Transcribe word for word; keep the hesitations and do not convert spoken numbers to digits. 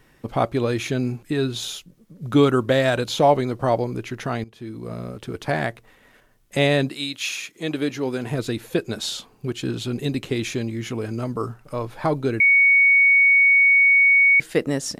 the population is good or bad at solving the problem that you're trying to uh, to attack. And each individual then has a fitness, which is an indication, usually a number, of how good it is. Fitness